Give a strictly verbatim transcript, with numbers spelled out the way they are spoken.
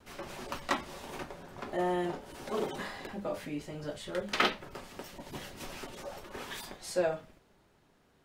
Um, oh, I've got a few things actually. So,